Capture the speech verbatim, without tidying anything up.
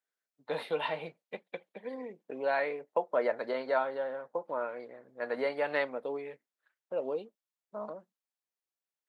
Kêu Lai, Kêu Lai, Phúc mà dành thời gian cho cho Phúc mà dành thời gian cho anh em là tui rất là quý, đó.